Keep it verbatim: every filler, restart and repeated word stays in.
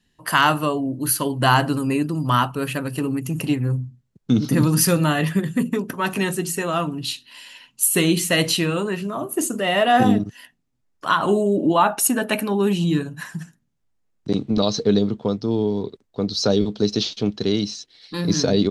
Cava o, o soldado no meio do mapa. Eu achava aquilo muito incrível, muito revolucionário. Para uma criança de, sei lá, uns seis, sete anos, nossa, isso daí era Sim, ah, o, o ápice da tecnologia. sim. Nossa, eu lembro quando, quando saiu o PlayStation três e Uhum. saiu